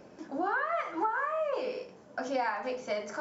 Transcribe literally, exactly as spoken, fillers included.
what why okay ah make sense cause